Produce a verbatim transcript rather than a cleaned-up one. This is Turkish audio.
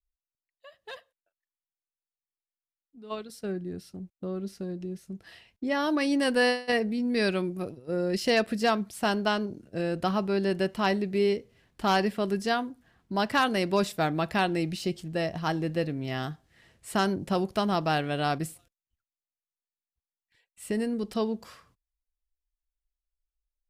Doğru söylüyorsun. Doğru söylüyorsun. Ya ama yine de bilmiyorum. Ee, Şey yapacağım. Senden e, daha böyle detaylı bir tarif alacağım. Makarnayı boş ver. Makarnayı bir şekilde hallederim ya. Sen tavuktan haber ver abi. Senin bu tavuk